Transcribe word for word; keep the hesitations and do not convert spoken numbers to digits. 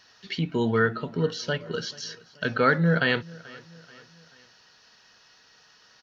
people were a couple of cyclists, a gardener I am